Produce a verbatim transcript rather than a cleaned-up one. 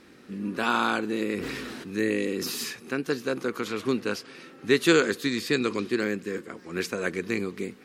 dar, de, de tantas y tantas cosas juntas. De hecho, estoy diciendo continuamente, con esta edad que tengo, que